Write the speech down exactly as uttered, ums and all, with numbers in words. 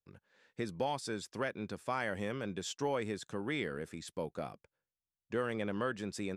His bosses threatened to fire him and destroy his career if he spoke up. During an emergency